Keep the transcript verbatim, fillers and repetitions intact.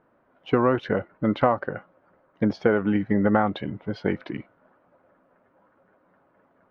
Jorota and Tarka, instead of leaving the mountain for safety.